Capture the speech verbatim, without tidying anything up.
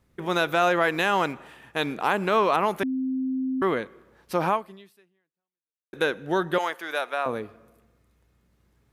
people in that valley right now, and, and I know, I don't think through it. So how can you sit here and tell me that we're going through that valley?